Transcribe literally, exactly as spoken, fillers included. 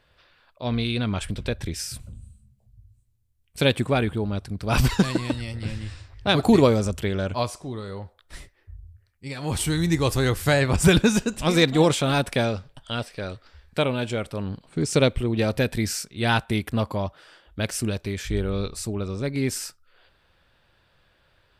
ami nem más, mint a Tetris. Szeretjük, várjuk, jó, mehetünk tovább. Ennyi, ennyi, ennyi, ennyi. Nem, kurva jó az a trailer. Az kurva jó. Igen, most még mindig ott vagyok fejbe az előző. Azért gyorsan át kell, át kell. Taron Egerton főszereplő, ugye a Tetris játéknak a megszületéséről szól ez az egész.